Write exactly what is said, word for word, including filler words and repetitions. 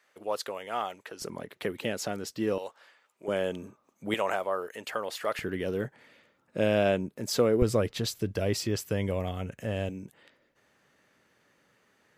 what's going on, because I'm like, okay, we can't sign this deal when we don't have our internal structure together. And and so it was like just the diciest thing going on. And